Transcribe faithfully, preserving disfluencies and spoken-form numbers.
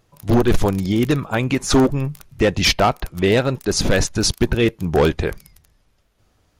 wurde von jedem eingezogen, der die Stadt während des Festes betreten wollte.